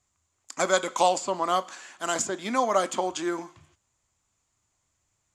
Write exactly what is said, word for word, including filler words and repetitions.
I've had to call someone up and I said, you know what I told you?